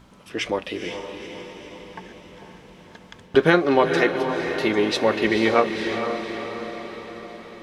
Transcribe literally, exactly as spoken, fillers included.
for smart T V. Depending on what type of T V, smart T V you have.